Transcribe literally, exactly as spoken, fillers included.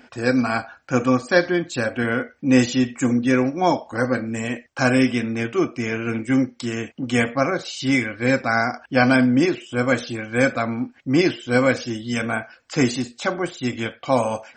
Tena, Tato Setun Chatter, Neshi Jungirungo Kwebane, Taregi Nedu de Runjunki, Gepara Shi Reta, Yana Mi Suebashi Retam, Mi Suebashi Yana, Tseshi Chambushi To,